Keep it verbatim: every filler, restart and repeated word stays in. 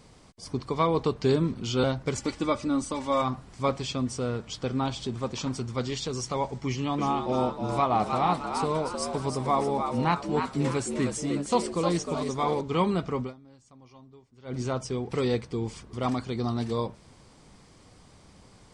Skutkowało to tym, że perspektywa finansowa dwa tysiące czternasty do dwa tysiące dwudziestego została opóźniona o dwa lata, co spowodowało natłok inwestycji, co z kolei spowodowało ogromne problemy samorządów z realizacją projektów w ramach regionalnego